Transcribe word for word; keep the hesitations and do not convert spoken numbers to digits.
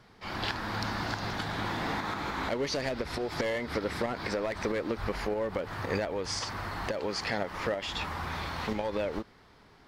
I wish I had the full fairing for the front because I liked the way it looked before, but that was that was kind of crushed from all that